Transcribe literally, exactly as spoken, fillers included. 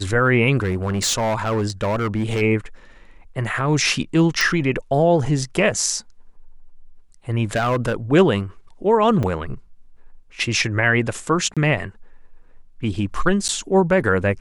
was very angry when he saw how his daughter behaved and how she ill-treated all his guests, and he vowed that willing or unwilling, she should marry the first man, be he prince or beggar, that